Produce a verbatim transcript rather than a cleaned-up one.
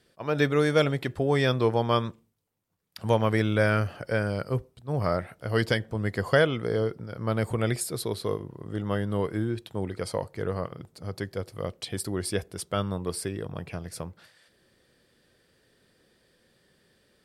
Ja, men det beror ju väldigt mycket på igen då vad man, vad man vill eh, uppnå här. Jag har ju tänkt på mycket själv. När man är journalist och så, så vill man ju nå ut med olika saker. Och har, har tyckt att det har varit historiskt jättespännande att se om man kan liksom